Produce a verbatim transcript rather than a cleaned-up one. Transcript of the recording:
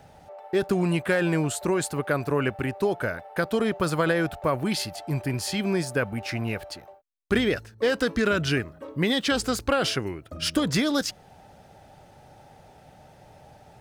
Это уникальные устройства контроля притока, которые позволяют повысить интенсивность добычи нефти. Привет, это Pyrogen. Меня часто спрашивают, что делать,